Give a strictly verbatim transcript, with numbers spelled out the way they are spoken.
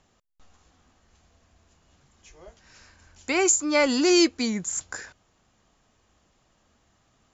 песня липецк